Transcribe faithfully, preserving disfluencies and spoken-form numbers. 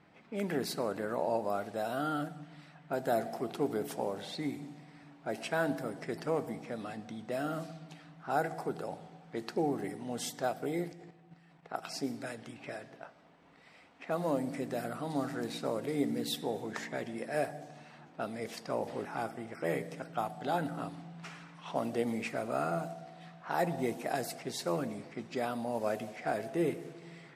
این رساله را آورده‌اند و در کتب فارسی و چند تا کتابی که من دیدم هر کدام به طور مستقل تقسیم بندی کردم. کما اینکه در همان رساله مصباح الشریعه و مفتاح الحقیقه که قبلا هم خوانده می شود، هر یک از کسانی که جمع آوری کرده